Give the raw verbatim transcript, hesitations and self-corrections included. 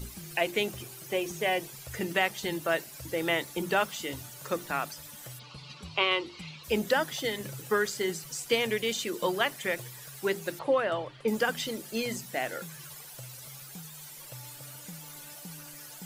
I think they said convection, but they meant induction cooktops. And induction versus standard issue electric with the coil, induction is better.